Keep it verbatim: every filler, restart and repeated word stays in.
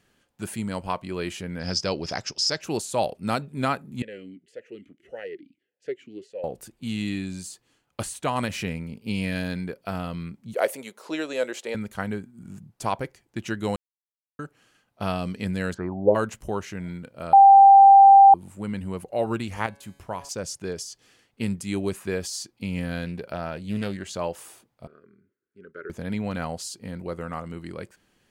the female population has dealt with actual sexual assault, not, not, you know, sexual impropriety. Sexual assault is astonishing. And um, I think you clearly understand the kind of topic that you're going for. Um, and there's a large portion uh, of women who have already had to process this and deal with this. And uh, you know yourself, um, you know, better than anyone else, and whether or not a movie like